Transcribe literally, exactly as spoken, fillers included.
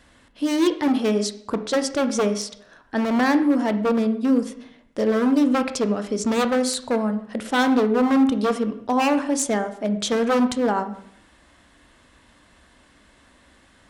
He and his could just exist, and the man who had been in youth the lonely victim of his neighbor's scorn had found a woman to give him all herself and children to love.